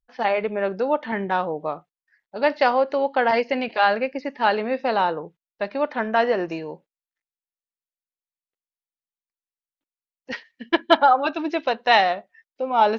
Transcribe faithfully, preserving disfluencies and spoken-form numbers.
Side में रख दो, वो ठंडा होगा। अगर चाहो तो वो कढ़ाई से निकाल के किसी थाली में फैला लो, ताकि वो ठंडा जल्दी हो। हाँ, वो तो मुझे पता है, तुम आलस